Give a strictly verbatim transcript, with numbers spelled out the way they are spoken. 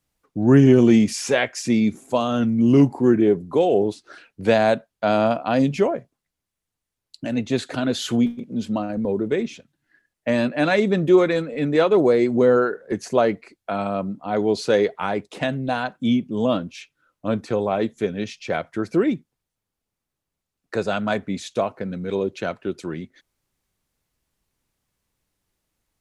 really sexy, fun, lucrative goals that uh, I enjoy. And it just kind of sweetens my motivation. And and I even do it in, in the other way where it's like, um, I will say, I cannot eat lunch until I finish chapter three. Because I might be stuck in the middle of chapter three.